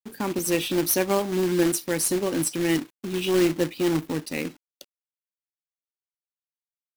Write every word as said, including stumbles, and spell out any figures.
composition of several movements for a single instrument, usually the pianoforte.